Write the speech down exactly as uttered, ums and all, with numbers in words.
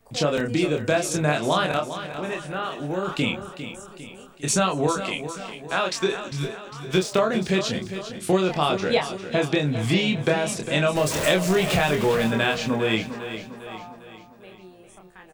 each other and be the best in that lineup when it's not working. It's not working. Alex, the, the, the starting pitching for the Padres yeah. has been the best in almost every category in the National League.